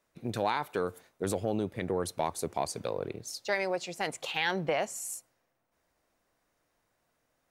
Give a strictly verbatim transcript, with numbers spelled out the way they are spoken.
until after, there's a whole new Pandora's box of possibilities. Jeremy, what's your sense? Can this